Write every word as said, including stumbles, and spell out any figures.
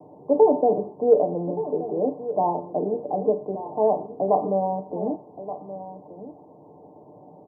Because I think it's still administrative, but at least I get to try out a lot more things. A lot more things.